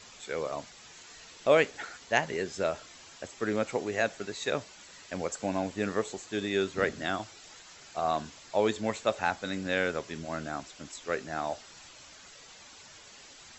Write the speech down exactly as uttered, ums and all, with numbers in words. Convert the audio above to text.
So, um, all right, that is, uh, that's pretty much what we had for this show and what's going on with Universal Studios right now. Um, always more stuff happening there. There'll be more announcements right now.